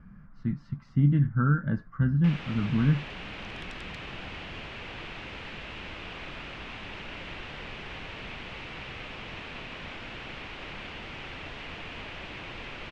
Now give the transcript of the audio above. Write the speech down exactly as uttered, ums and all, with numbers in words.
succeeded her as president of the British